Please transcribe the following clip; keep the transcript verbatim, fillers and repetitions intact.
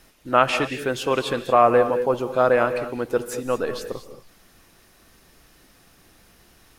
Nasce difensore centrale ma può giocare anche come terzino destro.